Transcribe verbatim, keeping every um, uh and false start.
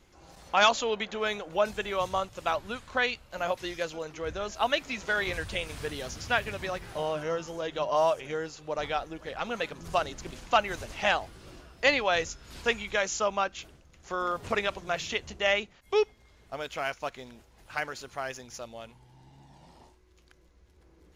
I also will be doing one video a month about Loot Crate, and I hope that you guys will enjoy those. I'll make these very entertaining videos. It's not going to be like, oh, here's a Lego, oh, here's what I got in Loot Crate. I'm going to make them funny. It's going to be funnier than hell. Anyways, thank you guys so much for putting up with my shit today. Boop! I'm going to try a fucking Heimer surprising someone.